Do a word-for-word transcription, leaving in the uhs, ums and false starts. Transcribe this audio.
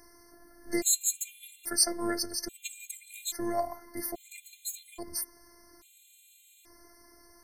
For summer residents to draw before